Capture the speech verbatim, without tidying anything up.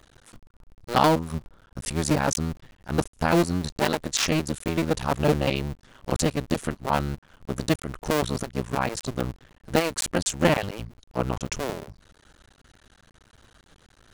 Love, enthusiasm, and the thousand delicate shades of feeling that have no name, or take a different one with the different causes that give rise to them, they express rarely or not at all.